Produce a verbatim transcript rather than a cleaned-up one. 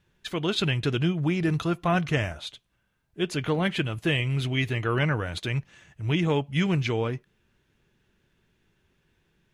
Thanks for listening to the new Weed and Cliff podcast. It's a collection of things we think are interesting, and we hope you enjoy.